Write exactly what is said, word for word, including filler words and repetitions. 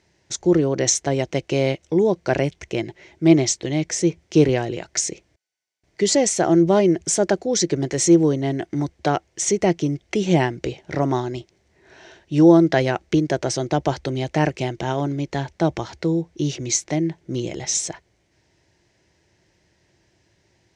kurjuudesta ja tekee luokkaretken menestyneeksi kirjailijaksi. Kyseessä on vain satakuusikymmentäsivuinen, mutta sitäkin tiheämpi romaani. Juonta ja pintatason tapahtumia tärkeämpää on, mitä tapahtuu ihmisten mielessä.